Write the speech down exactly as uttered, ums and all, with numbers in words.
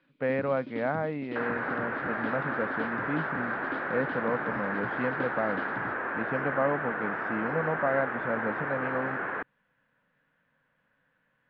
Pero a que hay eh, una situación difícil, esto, lo otro, no, yo siempre pago. Yo siempre pago porque si uno no paga, o sea, hacerse enemigo de un